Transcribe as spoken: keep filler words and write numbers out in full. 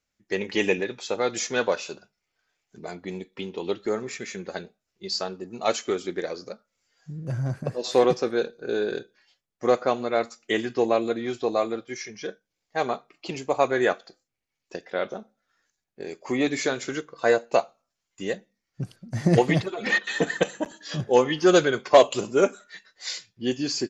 benim gelirlerim bu sefer düşmeye başladı. Ben günlük bin dolar görmüşüm şimdi, hani insan dediğin açgözlü biraz da. Daha sonra tabii e, bu rakamlar artık elli dolarları yüz dolarları düşünce hemen ikinci bir haber yaptım tekrardan. E, kuyuya düşen çocuk hayatta diye. O video da, o video da benim patladı. yedi yüz